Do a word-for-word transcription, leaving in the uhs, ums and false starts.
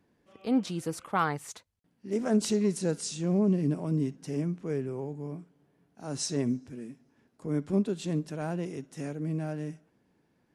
in Jesus Christ. L'evangelizzazione in ogni tempo e luogo ha sempre come punto centrale e terminale